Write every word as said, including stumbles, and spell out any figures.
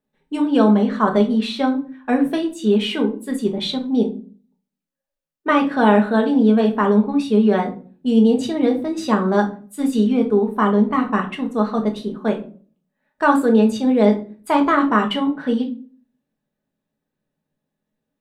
拥有美好的一生，而非结束自己的生命。迈克尔和另一位法轮功学员与年轻人分享了自己阅读法轮大法著作后的体会，告诉年轻人在大法中可以